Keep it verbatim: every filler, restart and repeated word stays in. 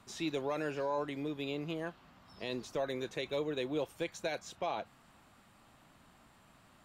See, the runners are already moving in here and starting to take over. They will fix that spot.